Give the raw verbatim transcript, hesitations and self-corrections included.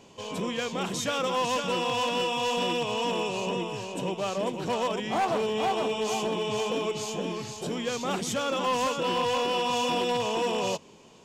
توی محشر آقا تو برام کاری کن، توی محشر آقا